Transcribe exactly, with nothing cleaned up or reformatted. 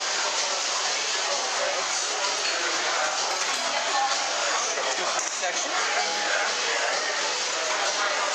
Section.